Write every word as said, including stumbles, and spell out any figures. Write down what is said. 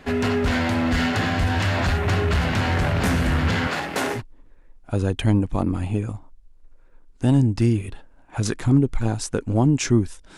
as I turned upon my heel. Then indeed has it come to pass that one truth